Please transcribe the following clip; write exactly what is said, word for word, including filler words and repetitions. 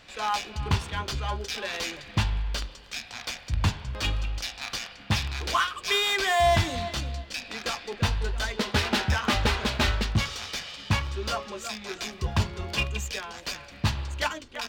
So I will put a scan cause I will play. Wow, baby! You got to put the tiger in the dark. The love must see you, you go put the sky. Sky, sky.